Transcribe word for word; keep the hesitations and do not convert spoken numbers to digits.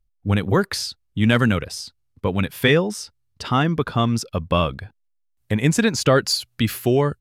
When it works, you never notice. But when it fails, time becomes a bug. An incident starts before